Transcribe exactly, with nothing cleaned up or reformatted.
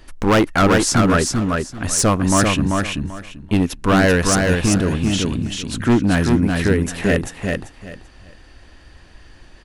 Bright outer Bright sunlight, sunlight, sunlight. I saw the Martian, Martian, Martian in its briar handling machine, machine, scrutinizing the curate's head. head.